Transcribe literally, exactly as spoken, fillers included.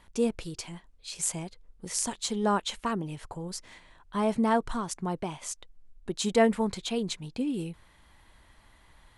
"Dear Peter," she said, "with such a large family, of course, I have now passed my best. But you don't want to change me, do you?"